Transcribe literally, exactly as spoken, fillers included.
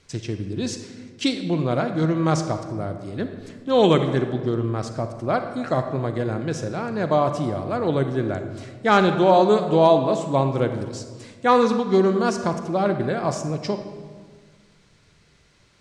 seçebiliriz. Ki bunlara görünmez katkılar diyelim. Ne olabilir bu görünmez katkılar? İlk aklıma gelen mesela nebati yağlar olabilirler. Yani doğalı doğalla sulandırabiliriz. Yalnız bu görünmez katkılar bile aslında çok